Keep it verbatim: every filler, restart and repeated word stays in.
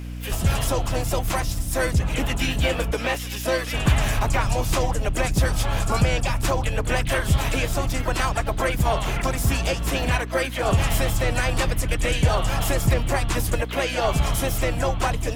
So clean, so fresh, detergent. Hit the D M if the message is urgent. I got more soul than the black church. My man got told in the black church. He a soldier went out like a brave hoe. Thought he see eighteen out of graveyard. Since then, I ain't never took a day off. Since then, practice for the playoffs. Since then, nobody can